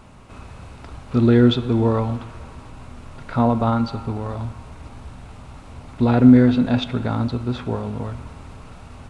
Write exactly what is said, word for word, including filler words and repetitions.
the Lears of the world, the Calibans of the world, Vladimirs and Estragons of this world, Lord.